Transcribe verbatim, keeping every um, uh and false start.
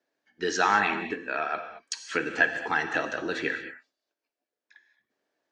designed uh, for the type of clientele that live here.